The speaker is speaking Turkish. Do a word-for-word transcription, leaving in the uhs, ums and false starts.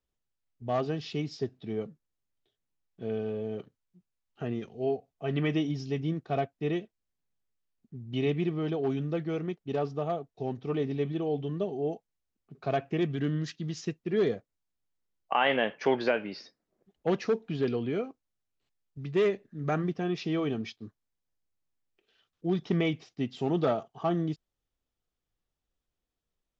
Bazen şey hissettiriyor. Ee, Hani o animede izlediğin karakteri birebir böyle oyunda görmek biraz daha kontrol edilebilir olduğunda o karaktere bürünmüş gibi hissettiriyor ya. Aynen, çok güzel bir his. O çok güzel oluyor. Bir de ben bir tane şeyi oynamıştım. Ultimate'di sonu da hangi